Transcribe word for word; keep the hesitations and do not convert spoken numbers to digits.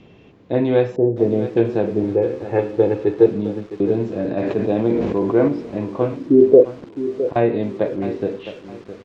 N U S generations have been be- have benefited neither students and academic programs and contributed high impact research.